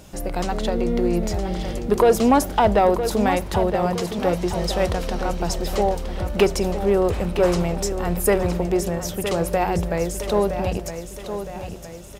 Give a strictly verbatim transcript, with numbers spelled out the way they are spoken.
They can actually do it. Because most adults whom I told I wanted to do a business right after campus before getting real employment and saving for business, which was their advice, told me it.